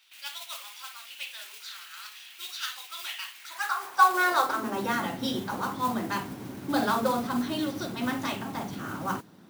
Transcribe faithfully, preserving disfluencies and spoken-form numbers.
แล้วปรากฏว่าพอตอนที่ไปเจอลูกค้าลูกค้าเขาก็เหมือนแบบเขาก็ต้องจ้องหน้าเราตามมารยาทอะพี่แต่ว่าพอเหมือนแบบเหมือนเราโดนทำให้รู้สึกไม่มั่นใจตั้งแต่เช้าอะ